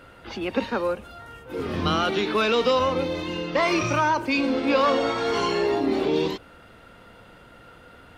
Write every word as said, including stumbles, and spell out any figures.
Sì, per favore. Magico è l'odore dei prati in fiore.